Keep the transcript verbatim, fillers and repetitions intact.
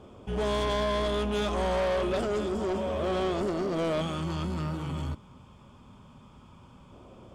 بان عالم